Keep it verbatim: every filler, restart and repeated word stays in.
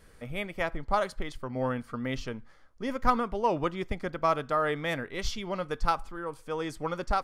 A handicapping products page for more information. Leave a comment below. What do you think about Adare Manor? Is she one of the top three-year-old fillies? One of the top